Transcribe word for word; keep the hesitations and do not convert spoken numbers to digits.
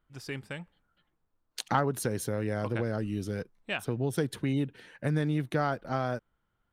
the same thing? I would say so, yeah, okay. The way I use it. Yeah. So we'll say tweed. And then you've got uh,